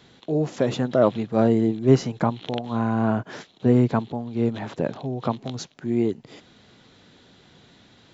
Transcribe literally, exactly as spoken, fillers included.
old fashion type of people, raised in kampung ah, play kampung game, have that whole kampung spirit.